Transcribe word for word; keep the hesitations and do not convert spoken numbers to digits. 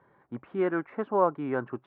이 피해를 최소화하기 위한 조치